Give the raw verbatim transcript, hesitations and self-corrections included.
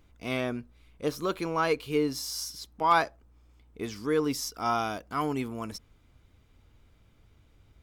And it's looking like his spot is really, uh, I don't even want to